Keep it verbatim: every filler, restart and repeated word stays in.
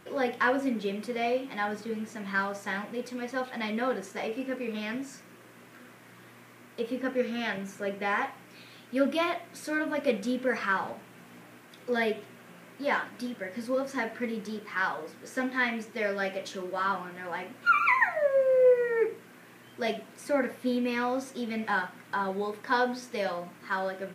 Like, I was in gym today, and I was doing some howls silently to myself, and I noticed that if you cup your hands, if you cup your hands like that, you'll get sort of like a deeper howl. Like, yeah, deeper, because wolves have pretty deep howls. But sometimes they're like a chihuahua, and they're like, like, sort of females, even uh, uh, wolf cubs, they'll howl like a